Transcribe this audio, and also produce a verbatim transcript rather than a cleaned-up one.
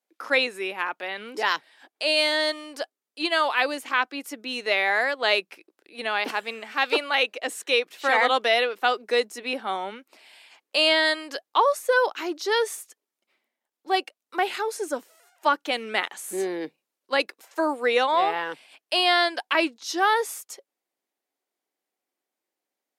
crazy happened. Yeah. And, you know, I was happy to be there. Like, you know, I having, having like, escaped for sure. a little bit. It felt good to be home. And also, I just, like, my house is a fucking mess. Mm. Like, for real. Yeah. And I just,